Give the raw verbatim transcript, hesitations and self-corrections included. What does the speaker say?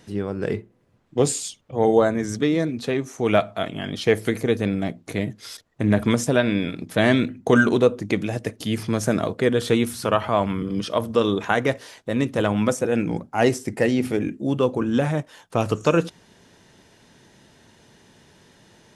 دي ولا ايه؟ بص، هو نسبيا شايفه لا، يعني شايف فكرة انك انك مثلا فاهم كل اوضه تجيب لها تكييف مثلا او كده، شايف صراحه مش افضل حاجه. لان انت لو مثلا عايز تكيف الاوضه كلها فهتضطر